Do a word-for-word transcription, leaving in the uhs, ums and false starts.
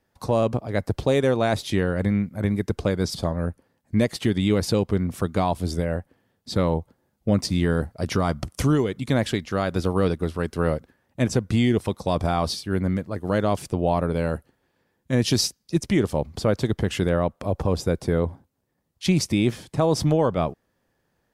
club. I got to play there last year. I didn't I didn't get to play this summer. Next year, the U S Open for golf is there. So once a year, I drive through it. You can actually drive. There's a road that goes right through it. And it's a beautiful clubhouse. You're in the mid, like right off the water there. And it's just, it's beautiful. So I took a picture there. I'll I'll post that too. Gee, Steve, tell us more about